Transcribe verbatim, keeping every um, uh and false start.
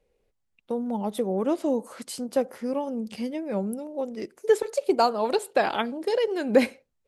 너무 아직 어려서 그 진짜 그런 개념이 없는 건지. 근데 솔직히 난 어렸을 때 안 그랬는데.